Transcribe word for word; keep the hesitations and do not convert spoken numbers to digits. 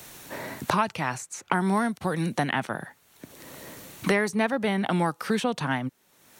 Podcasts are more important than ever. There's never been a more crucial time